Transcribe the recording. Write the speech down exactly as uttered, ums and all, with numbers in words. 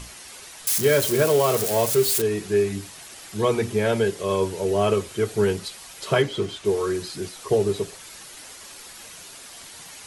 Yes, we had a lot of Office. They they run the gamut of a lot of different types of stories. It's called as a